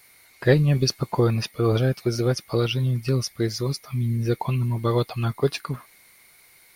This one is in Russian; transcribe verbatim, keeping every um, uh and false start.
Крайнюю обеспокоенность продолжает вызывать положение дел с производством и незаконным оборотом наркотиков.